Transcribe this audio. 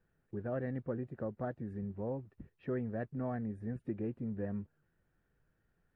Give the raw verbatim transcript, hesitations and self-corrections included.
without any political parties involved, showing that no one is instigating them.